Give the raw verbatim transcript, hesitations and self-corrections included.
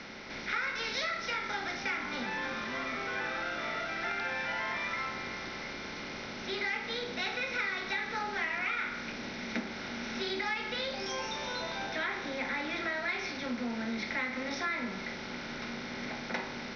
How did you jump over something? See, Dorothy? This is how I jump over a rock. See, Dorothy? Dorothy, I use my legs to jump over this crack in the sidewalk.